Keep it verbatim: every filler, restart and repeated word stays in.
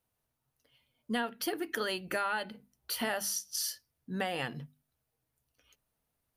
Now, typically, God tests man.